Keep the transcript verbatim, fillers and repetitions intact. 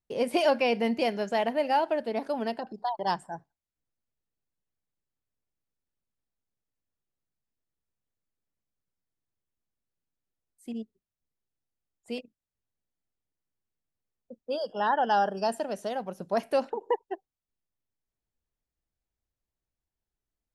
Eh, Sí, ok, te entiendo. O sea, eres delgado, pero tenías como una capita de grasa. Sí, sí, sí, claro, la barriga de cervecero, por supuesto.